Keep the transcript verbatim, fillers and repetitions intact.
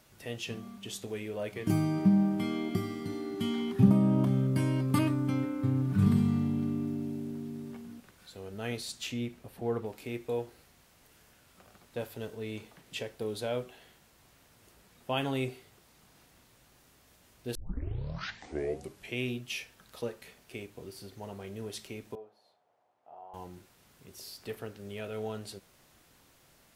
tension just the way you like it. So a nice, cheap, affordable capo. Definitely check those out. Finally, this is the Page Click capo. This is one of my newest capos. Um, it's different than the other ones.